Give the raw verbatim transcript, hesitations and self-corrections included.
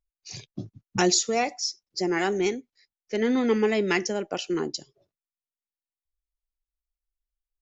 Els suecs, generalment, tenen una mala imatge del personatge.